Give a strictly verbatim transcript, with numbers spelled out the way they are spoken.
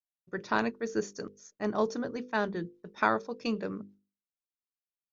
Brittonic resistance and ultimately founded the powerful kingdom